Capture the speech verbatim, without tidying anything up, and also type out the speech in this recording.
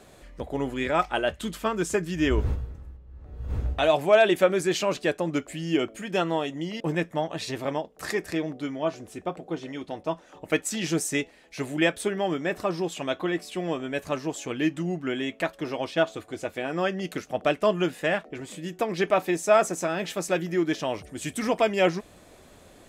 Donc on l'ouvrira à la toute fin de cette vidéo. Alors voilà les fameux échanges qui attendent depuis euh, plus d'un an et demi. Honnêtement, j'ai vraiment très très honte de moi. Je ne sais pas pourquoi j'ai mis autant de temps. En fait, si, je sais. Je voulais absolument me mettre à jour sur ma collection, euh, me mettre à jour sur les doubles, les cartes que je recherche. Sauf que ça fait un an et demi que je prends pas le temps de le faire. Et je me suis dit, tant que j'ai pas fait ça, ça sert à rien que je fasse la vidéo d'échange. Je me suis toujours pas mis à jour.